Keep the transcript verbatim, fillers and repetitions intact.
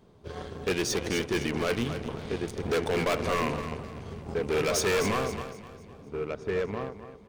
et de sécurité du Mali, des combattants de la C M A, de la C M A